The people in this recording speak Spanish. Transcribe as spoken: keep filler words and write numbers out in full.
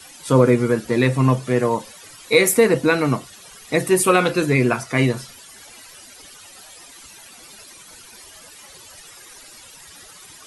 sobrevive el teléfono, pero este de plano no. Este solamente es de las caídas.